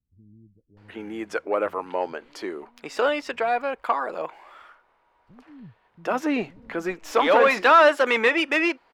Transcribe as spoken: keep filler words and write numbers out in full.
he needs at whatever moment, too. He still needs to drive a car, though. Does he? Because he sometimes... He always does. I mean, maybe maybe